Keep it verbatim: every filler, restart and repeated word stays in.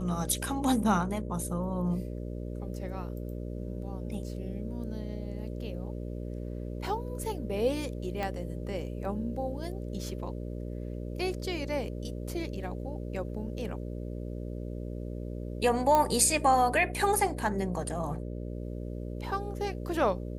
나 아직 한 번도 안 해봐서. 그럼 제가 한번 네. 질문을 할게요. 평생 매일 일해야 되는데 연봉은 이십억. 일주일에 이틀 일하고 연봉 일억. 연봉 이십억을 평생 받는 거죠. 평생, 그죠?